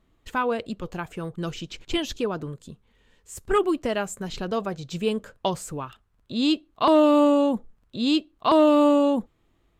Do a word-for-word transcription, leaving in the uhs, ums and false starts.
trwałe i potrafią nosić ciężkie ładunki. Spróbuj teraz naśladować dźwięk osła. I o, i o.